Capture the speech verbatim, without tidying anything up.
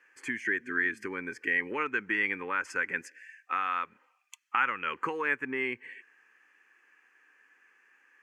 two straight threes to win this game. One of them being in the last seconds. Uh, I don't know. Cole Anthony